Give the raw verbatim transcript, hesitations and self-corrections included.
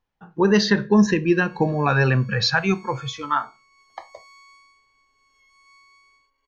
puede ser concebida como la del empresario profesional.